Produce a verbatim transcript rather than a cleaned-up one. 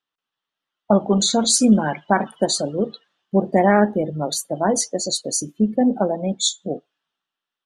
El Consorci Mar Parc de Salut portarà a terme els treballs que s'especifiquen a l'annex u.